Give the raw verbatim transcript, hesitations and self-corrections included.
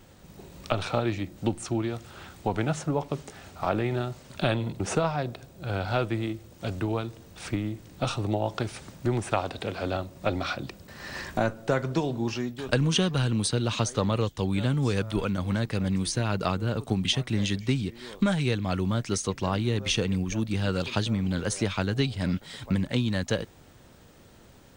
الخارجي ضد سوريا، وبنفس الوقت علينا أن نساعد هذه الدول في أخذ مواقف بمساعدة الإعلام المحلي. المجابهة المسلحة استمرت طويلا، ويبدو أن هناك من يساعد أعدائكم بشكل جدي. ما هي المعلومات الاستطلاعية بشأن وجود هذا الحجم من الأسلحة لديهم؟ من أين تأتي؟